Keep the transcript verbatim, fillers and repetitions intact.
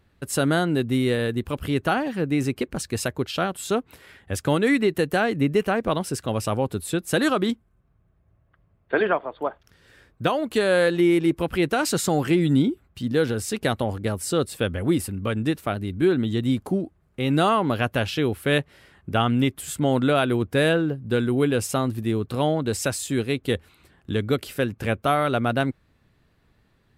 cette semaine des, euh, des propriétaires des équipes parce que ça coûte cher, tout ça. Est-ce qu'on a eu des détails? Des détails, pardon, c'est ce qu'on va savoir tout de suite. Salut, Robbie. Salut, Jean-François. Donc, euh, les, les propriétaires se sont réunis. Puis là, je sais, quand on regarde ça, tu fais, ben oui, c'est une bonne idée de faire des bulles, mais il y a des coûts énormes rattachés au fait d'emmener tout ce monde-là à l'hôtel, de louer le centre Vidéotron, de s'assurer que le gars qui fait le traiteur, la madame